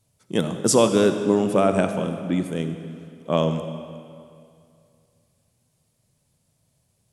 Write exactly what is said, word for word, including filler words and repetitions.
you know, it's all good. Maroon five, have fun, do your thing. Um,